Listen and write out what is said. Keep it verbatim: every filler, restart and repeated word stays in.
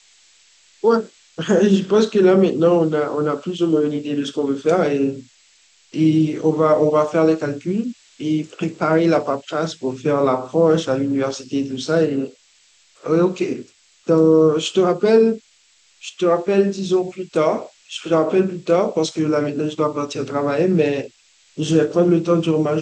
Ouais, je pense que là maintenant on a, on a plus ou moins une idée de ce qu'on veut faire et, et on va, on va faire les calculs et préparer la paperasse pour faire l'approche à l'université et tout ça. Et, ouais, ok. Donc, je te rappelle, je te rappelle, disons plus tard. Je te rappelle plus tard parce que là maintenant je dois partir travailler, mais je vais prendre le temps durant ma